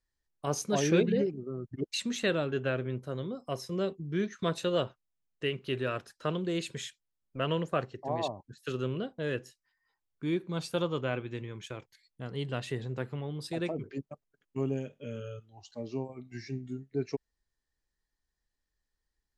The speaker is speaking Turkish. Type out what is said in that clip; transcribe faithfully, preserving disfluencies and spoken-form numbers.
Aslında şöyle Ayırabiliyoruz, evet. değişmiş herhalde derbinin tanımı. Aslında büyük maça da denk geliyor artık. Tanım değişmiş. Ben onu fark ettim Aa, geçiştirdiğimde. Evet. Büyük maçlara da derbi deniyormuş artık. Yani illa şehrin takımı olması ha, tabii gerekmiyor. bir böyle e, nostalji olarak düşündüğümde çok